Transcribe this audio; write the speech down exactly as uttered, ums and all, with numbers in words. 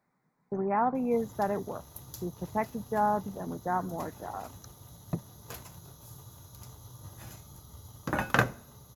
The reality is that it worked. We protected jobs and we got more jobs.